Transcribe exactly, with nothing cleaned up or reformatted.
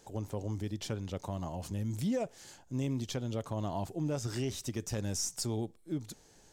Grund, warum wir die Challenger Corner aufnehmen. Wir nehmen die Challenger Corner auf, um das richtige Tennis zu